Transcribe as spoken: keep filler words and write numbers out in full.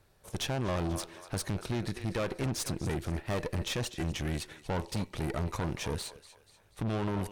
The Channel Islands has concluded he died instantly from head and chest injuries while deeply unconscious. For more on all of